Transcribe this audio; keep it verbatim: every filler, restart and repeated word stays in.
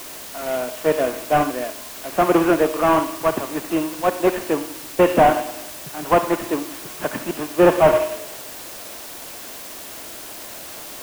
uh, feathers down there. And somebody who's on the ground, what have you seen? What makes them better and what makes them succeed very fast?